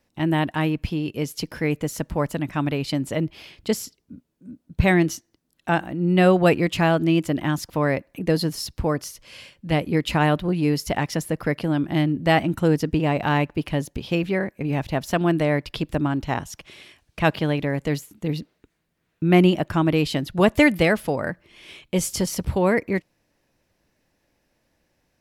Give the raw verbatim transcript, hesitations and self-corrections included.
And that I E P is to create the supports and accommodations. And just parents, uh, know what your child needs and ask for it. Those are the supports that your child will use to access the curriculum. And that includes a B I I, because behavior, you have to have someone there to keep them on task. Calculator, there's there's many accommodations. What they're there for is to support your